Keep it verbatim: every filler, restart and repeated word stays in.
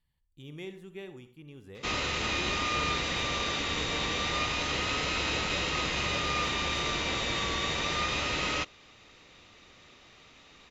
email যোগে উইকিনিউজে